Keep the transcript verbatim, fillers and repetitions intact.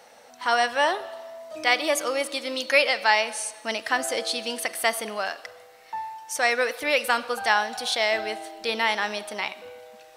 However, Daddy has always given me great advice when it comes to achieving success in work. So I wrote three examples down to share with Dana and Amir tonight.